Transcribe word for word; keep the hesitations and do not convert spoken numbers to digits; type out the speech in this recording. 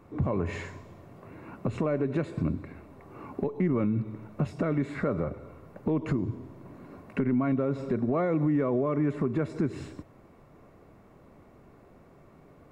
polish, a slight adjustment, or even a stylish feather or two to remind us that while we are warriors for justice,